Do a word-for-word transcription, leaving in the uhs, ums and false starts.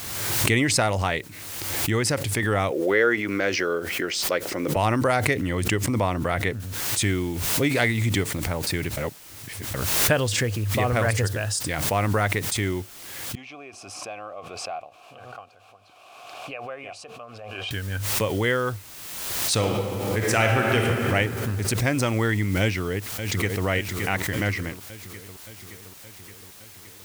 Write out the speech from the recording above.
getting your saddle height. You always have to figure out where you measure your, like from the bottom bracket, and you always do it from the bottom bracket to, well, you, you could do it from the pedal too, if I don't, whatever. Pedal's tricky. Bottom yeah, pedal's bracket's tricky. Best. Yeah, bottom bracket to, usually it's the center of the saddle. Yeah, contact points. Yeah, where your yeah. sit bones angle. Assume, yeah. But where, so it's, I've heard different, right? Mm-hmm. It depends on where you measure it to get the right accurate measurement.